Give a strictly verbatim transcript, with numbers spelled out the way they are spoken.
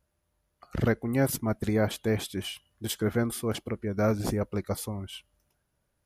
Reconhece materiais textos, descrevendo suas propriedades e aplicações.